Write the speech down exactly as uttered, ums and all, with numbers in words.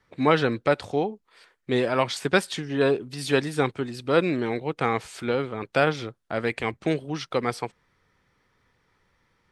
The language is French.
Moi, j'aime pas trop. Mais alors, je sais pas si tu vi- visualises un peu Lisbonne, mais en gros, t'as un fleuve, un Tage, avec un pont rouge comme à San